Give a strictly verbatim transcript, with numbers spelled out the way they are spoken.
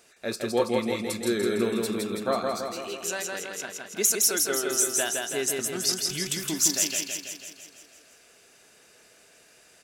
as to as what, what you need to do in order to win the prize. Exactly. exactly. This episode goes that there's the most beautiful stage.